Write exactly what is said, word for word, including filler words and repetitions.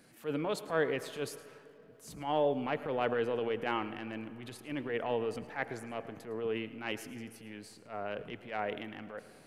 For the most part, it's just small micro libraries all the way down, and then we just integrate all of those and package them up into a really nice, easy-to-use uh, A P I in Ember.